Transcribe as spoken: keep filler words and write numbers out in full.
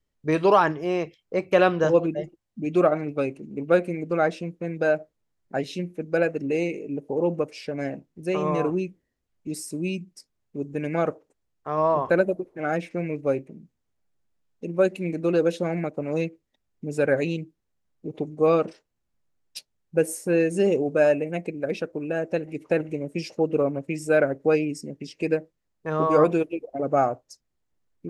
بيدور عن ايه ايه الكلام هو ده؟ بيدور بيدور عن الفايكنج. الفايكنج دول عايشين فين بقى؟ عايشين في البلد اللي ايه اللي في اوروبا في الشمال، زي اه. النرويج والسويد والدنمارك. اه. التلاتة دول كان عايش فيهم الفايكنج. الفايكنج دول يا باشا هم كانوا ايه؟ مزارعين وتجار. بس زهقوا بقى، اللي هناك العيشة كلها تلج في تلج، مفيش خضرة، مفيش زرع كويس، مفيش كده. اه. وبيقعدوا يغيروا على بعض.